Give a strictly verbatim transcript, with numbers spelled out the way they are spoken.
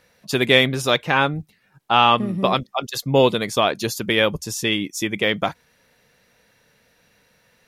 to the game as I can. Um, mm-hmm. But I'm I'm just more than excited just to be able to see see the game back.